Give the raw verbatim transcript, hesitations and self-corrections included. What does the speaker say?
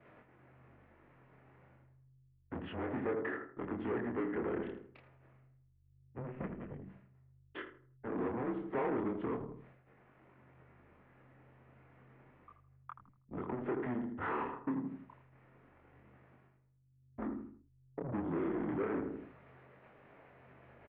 مش عاجبك ما كنتش عاجبك كده ايه؟ يلا مش تتعود ان شاء الله. نكون ساكين. الحمد لله.